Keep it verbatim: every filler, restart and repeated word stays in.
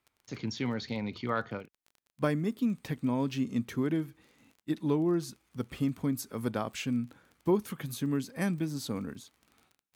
the consumer scanning the Q R code. By making technology intuitive, it lowers the pain points of adoption, both for consumers and business owners.